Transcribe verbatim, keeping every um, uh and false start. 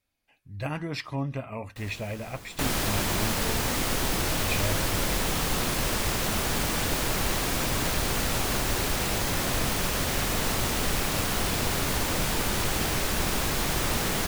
Dadurch konnte auch der steile Abstieg nach unten entschärft werden.